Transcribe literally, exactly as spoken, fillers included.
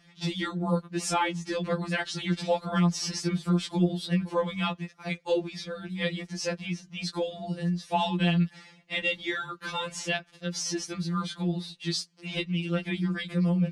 Did your work besides Dilbert was actually your talk around systems for schools, and growing up I always heard yeah, you have to set these these goals and follow them, and then your concept of systems for schools just hit me like a eureka moment.